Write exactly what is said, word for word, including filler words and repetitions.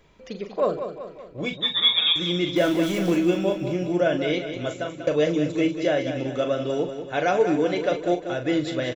Tegeko wi iyi miryango yimuriwemo nk'ingurane ku masambu yabo yahinzwe icyayi mu Rugabano haraho biboneka ko abenshi